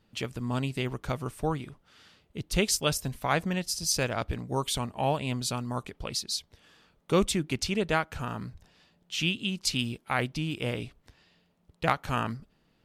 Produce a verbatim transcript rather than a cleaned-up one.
of the money they recover for you. It takes less than five minutes to set up and works on all Amazon marketplaces. Go to Getida dot com, G E T I D A dot com,